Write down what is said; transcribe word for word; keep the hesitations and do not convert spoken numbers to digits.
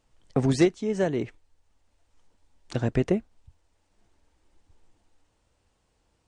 Vous étiez allé. Répétez.